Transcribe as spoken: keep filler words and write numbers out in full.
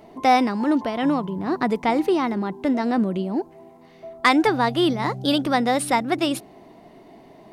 நம்மளும் பெறணும் அப்படின்னா அது கல்வியால் மட்டும்தாங்க முடியும். அந்த வகையில் இன்னைக்கு வந்த சர்வதேச